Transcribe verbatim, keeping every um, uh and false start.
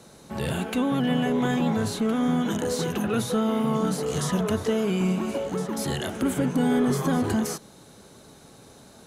Deja que vuele la imaginación, cierra los ojos y acércate. Será perfecto en esta canción.